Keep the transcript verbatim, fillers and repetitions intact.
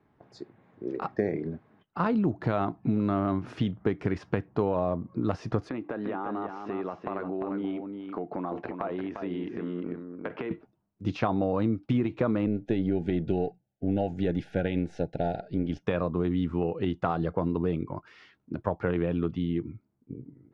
Sì, i retail. Hai, Luca, un feedback rispetto alla situazione italiana, se la paragoni co- con altri paesi? Ehm, Perché, diciamo, empiricamente io vedo un'ovvia differenza tra Inghilterra, dove vivo, e Italia quando vengo, proprio a livello di